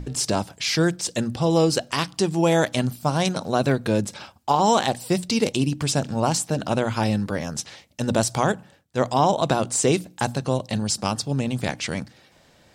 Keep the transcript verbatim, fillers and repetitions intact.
stuff, shirts and polos, activewear, and fine leather goods, all at fifty to eighty percent less than other high-end brands. And the best part? They're all about safe, ethical, and responsible manufacturing.